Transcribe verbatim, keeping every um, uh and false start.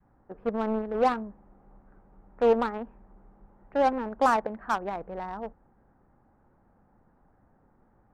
สือพิมพ์วันนี้หรือยังรู้ไหมเรื่องนั้นกลายเป็นข่าวใหญ่ไปแล้ว